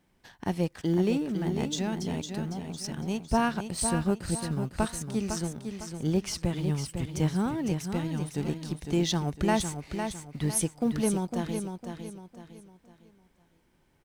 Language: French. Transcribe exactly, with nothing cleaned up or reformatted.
avec, avec les managers les directement managers concernés par, par ce recrutement, parce qu'ils parce ont l'expérience du terrain, l'expérience de l'équipe déjà en place, de ces complémentarités.